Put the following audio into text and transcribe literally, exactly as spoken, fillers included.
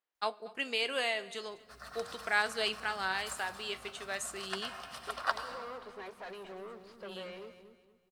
O primeiro é de curto prazo é ir pra lá, sabe? E efetivar isso aí. Ficarem juntos, né? Estarem juntos também.